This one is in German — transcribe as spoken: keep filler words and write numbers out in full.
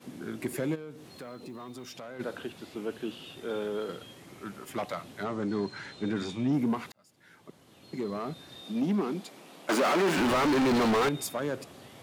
Gefälle, da, die waren so steil, da kriegtest du wirklich äh, Flattern, ja, wenn du, wenn du das nie gemacht hast. Und das Wichtige war, niemand, also alle waren in den normalen Zweier